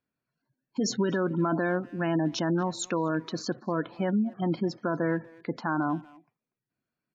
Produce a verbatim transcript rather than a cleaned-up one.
His widowed mother ran a general store to support him and his brother Gaetano.